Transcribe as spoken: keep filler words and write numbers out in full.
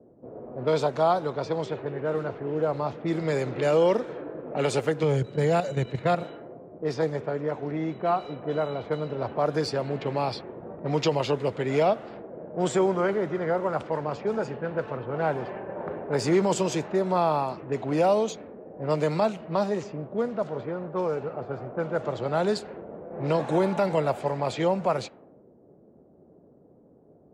Entonces acá lo que hacemos es generar una figura más firme de empleador a los efectos de despegar, despejar esa inestabilidad jurídica y que la relación entre las partes sea mucho más, de mucho mayor prosperidad. Un segundo eje que tiene que ver con la formación de asistentes personales. Recibimos un sistema de cuidados en donde más, más del cincuenta por ciento de los asistentes personales no cuentan con la formación para